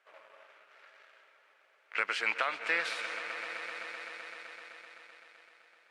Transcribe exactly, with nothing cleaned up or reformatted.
Representantes